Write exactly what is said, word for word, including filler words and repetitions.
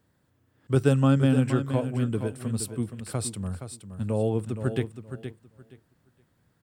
But then my manager then my caught manager wind of it from a spooked customer, customer, and all of the predict.